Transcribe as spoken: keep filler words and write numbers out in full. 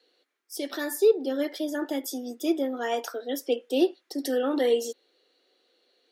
Ce principe de représentativité devra être respecté tout au long de l'existence.